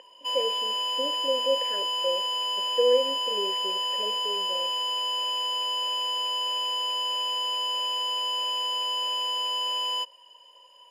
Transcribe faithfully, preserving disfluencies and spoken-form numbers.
Association's Chief Legal Counsel, Historians believe he was closely involved.